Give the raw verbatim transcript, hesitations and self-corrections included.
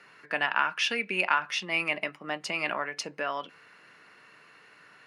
going to actually be actioning and implementing in order to build